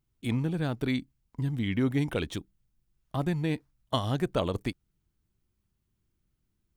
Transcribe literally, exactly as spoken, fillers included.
ഇന്നലെ രാത്രി ഞാൻ വീഡിയോ ഗെയിം കളിച്ചു, അതെന്നെ ആകെ തളർത്തി.